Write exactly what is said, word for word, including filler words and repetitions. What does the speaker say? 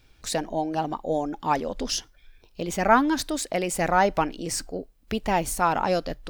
ongelma on ajoitus. Eli se rangaistus, eli se raipan isku pitäisi saada ajoitettua